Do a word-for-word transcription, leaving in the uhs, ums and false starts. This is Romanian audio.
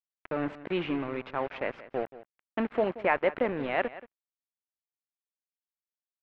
în sprijinul lui Ceaușescu. În funcția de premier,